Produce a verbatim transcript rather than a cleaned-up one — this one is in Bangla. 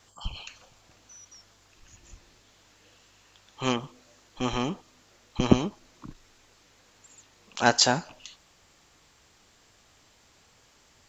হুম হুম হুম হুম হুম, আচ্ছা।